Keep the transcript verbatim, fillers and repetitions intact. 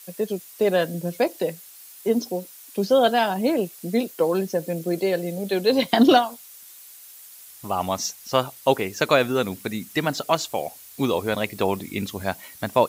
Det, du, det er da den perfekte intro. Du sidder der helt vildt dårligt til at finde på idéer lige nu. Det er jo det, det handler om. Vamos. Så, okay, så går jeg videre nu. Fordi det man så også får, ud over at høre en rigtig dårlig intro her, man får